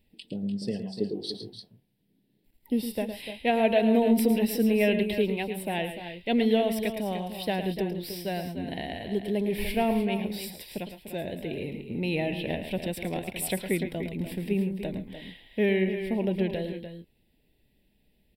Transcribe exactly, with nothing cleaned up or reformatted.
den senaste dosen. Just det. Jag hörde någon som resonerade kring att så här, ja men jag ska ta fjärde dosen eh, lite längre fram i höst för att eh, det är mer eh, för att jag ska vara extra skyddad inför vintern. Hur förhåller du dig?